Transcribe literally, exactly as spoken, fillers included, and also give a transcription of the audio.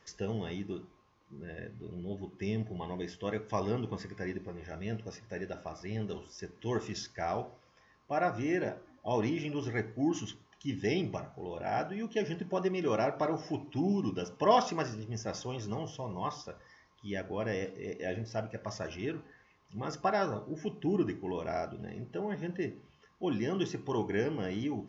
questão aí do, né, do novo tempo, uma nova história, falando com a Secretaria de Planejamento, com a Secretaria da Fazenda, o setor fiscal, para ver a, a origem dos recursos que vêm para Colorado e o que a gente pode melhorar para o futuro das próximas administrações, não só nossa, que agora é, é, a gente sabe que é passageiro, mas para o futuro de Colorado, né? Então a gente, olhando esse programa aí, o